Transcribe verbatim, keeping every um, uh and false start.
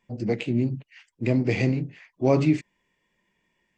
باك يمين جنب هاني، وادي